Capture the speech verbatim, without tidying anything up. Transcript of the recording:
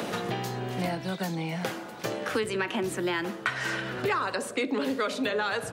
Mehr Bürgernähe. Cool, Sie mal kennenzulernen. Ja, das geht manchmal schneller als